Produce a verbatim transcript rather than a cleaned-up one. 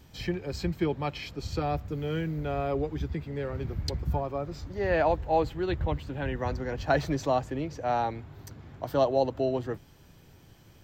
Sinfield match this afternoon. Uh, what was your thinking there? Only the what the five overs? Yeah, I, I was really conscious of how many runs we're going to chase in this last innings. Um, I feel like while the ball was. Re-